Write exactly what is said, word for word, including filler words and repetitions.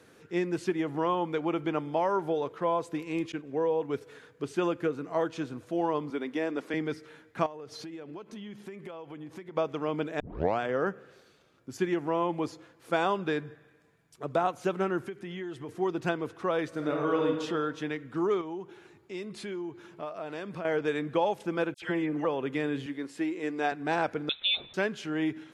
in the city of Rome that would have been a marvel across the ancient world with basilicas and arches and forums, and again, the famous Colosseum. What do you think of when you think about the Roman Empire? The city of Rome was founded about seven hundred fifty years before the time of Christ in the early church, and it grew into uh, an empire that engulfed the Mediterranean world, again, as you can see in that map. In the century,